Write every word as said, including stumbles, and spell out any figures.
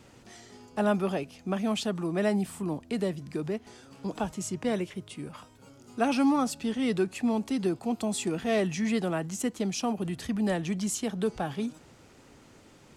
Alain Beurec, Marion Chablot, Mélanie Foulon et David Gobet ont participé à l'écriture. Largement inspiré et documenté de contentieux réels jugés dans la dix-septième chambre du tribunal judiciaire de Paris,